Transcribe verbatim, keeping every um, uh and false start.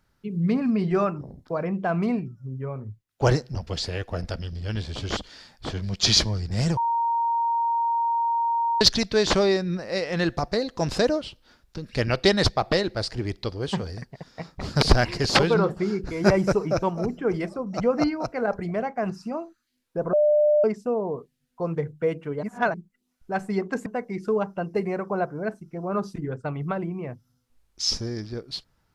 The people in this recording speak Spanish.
Y mil millones, cuarenta mil millones. Cuare- No puede ser, cuarenta mil millones, eso es, eso es muchísimo dinero. ¿Has escrito eso en, en el papel con ceros? Que no tienes papel para escribir todo eso, ¿eh? O sea, que eso No, es... pero sí, que ella hizo, hizo mucho y eso, yo digo que la primera canción de pronto lo hizo con despecho. Ya esa la, la siguiente cita que hizo bastante dinero con la primera, así que bueno, siguió esa misma línea. Sí, yo...